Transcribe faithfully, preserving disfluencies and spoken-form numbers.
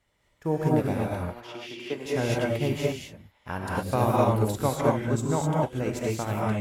talking about Harshish finished her education, and her father of Scotland was not the place to find